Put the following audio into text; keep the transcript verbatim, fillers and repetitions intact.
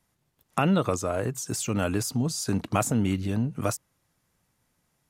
Andererseits ist Journalismus, sind Massenmedien was